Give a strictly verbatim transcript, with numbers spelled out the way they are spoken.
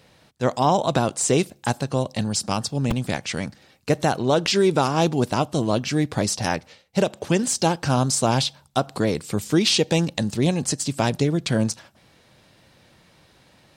They're all about safe, ethical, and responsible manufacturing. Get that luxury vibe without the luxury price tag. Hit up quince.com slash upgrade for free shipping and three sixty-five day returns.